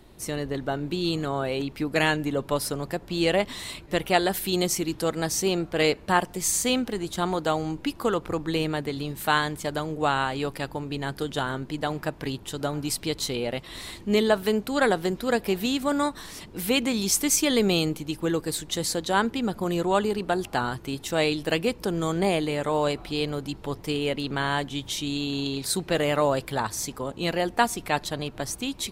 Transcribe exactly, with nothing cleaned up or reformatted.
del bambino, e i più grandi lo possono capire, perché alla fine si ritorna sempre, parte sempre diciamo da un piccolo problema dell'infanzia, da un guaio che ha combinato Giampi, da un capriccio, da un dispiacere. Nell'avventura, l'avventura che vivono vede gli stessi elementi di quello che è successo a Giampi, ma con i ruoli ribaltati, cioè il draghetto non è l'eroe pieno di poteri magici, il supereroe classico, in realtà si caccia nei pasticci